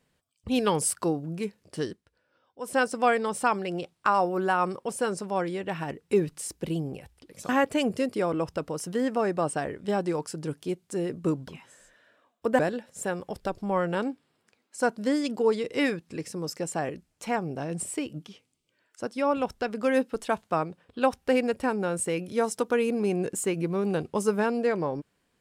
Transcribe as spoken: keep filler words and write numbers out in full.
i någon skog typ. Och sen så var det någon samling i aulan. Och sen så var det ju det här utspringet. Liksom. Det här tänkte ju inte jag och Lotta på. Så vi var ju bara så här. Vi hade ju också druckit eh, bubb. Yes. Och det väl sen åtta på morgonen. Så att vi går ju ut liksom och ska så här tända en cigg. Så att jag och Lotta, vi går ut på trappan. Lotta hinner tända en cigg. Jag stoppar in min cigg i munnen. Och så vänder jag mig om.